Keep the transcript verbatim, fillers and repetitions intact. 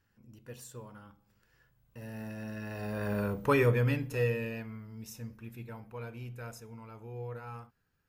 di persona. Eh, poi ovviamente mi semplifica un po' la vita se uno lavora,